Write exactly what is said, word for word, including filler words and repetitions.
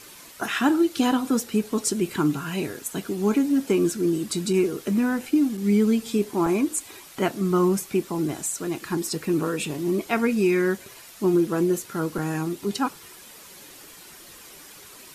how do we get all those people to become buyers? Like, what are the things we need to do? And there are a few really key points that most people miss when it comes to conversion. And every year when we run this program, we talk